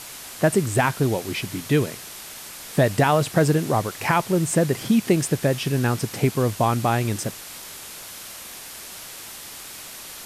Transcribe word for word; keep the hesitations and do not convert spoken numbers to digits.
That's exactly what we should be doing. Fed Dallas President Robert Kaplan said that he thinks the Fed should announce a taper of bond buying in September.